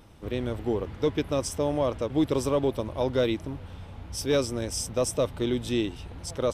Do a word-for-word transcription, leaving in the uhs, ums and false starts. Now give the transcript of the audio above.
Время в город. До пятнадцатого марта будет разработан алгоритм, связанный с доставкой людей с красной